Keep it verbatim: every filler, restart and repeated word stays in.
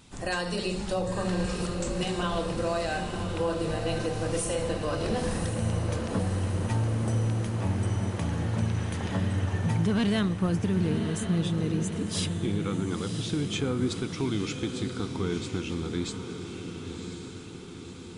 radili tokom ne malog broja godina, negdje dvadeset godina. Dobar dan, pozdravljaju vas Snežana Ristić i Radonja Leposević, a vi ste čuli u špici kako je Snežana Ristić